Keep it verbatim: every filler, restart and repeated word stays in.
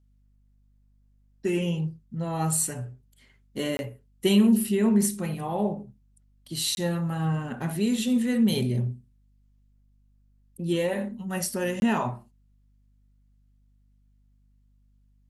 Tem, nossa, tem um filme espanhol que chama A Virgem Vermelha e é uma história real.